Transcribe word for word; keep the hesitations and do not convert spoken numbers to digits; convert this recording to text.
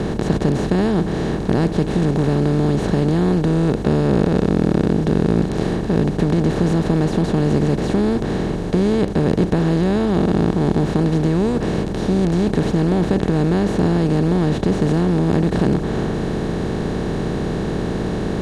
certaines sphères, voilà, qui accusent le gouvernement israélien de, euh, de, euh, de publier des fausses informations sur les exactions. Et, euh, et par ailleurs, euh, en, en fin de vidéo, qui dit que finalement, en fait, le Hamas a également acheté ses armes à l'Ukraine.